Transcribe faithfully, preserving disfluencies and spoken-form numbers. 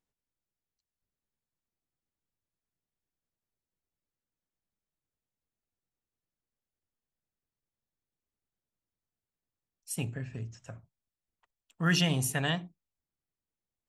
Sim, perfeito, tá. Urgência, né?